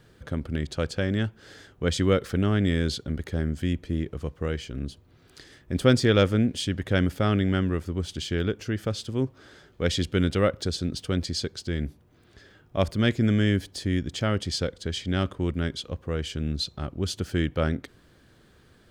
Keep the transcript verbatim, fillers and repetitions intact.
company Titania, where she worked for nine years and became V P of Operations. In twenty eleven, she became a founding member of the Worcestershire Literary Festival, where she's been a director since twenty sixteen. After making the move to the charity sector, she now coordinates operations at Worcester Food Bank.